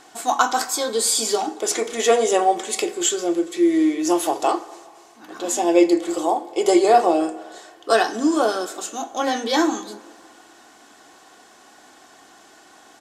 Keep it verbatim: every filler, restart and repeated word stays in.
Enfants à partir de six ans. Parce que plus jeunes, ils aimeront plus quelque chose un peu plus enfantin. Voilà. Toi, c'est un réveil de plus grand. Et d'ailleurs... Euh... Voilà, nous, euh, franchement, on l'aime bien. On dit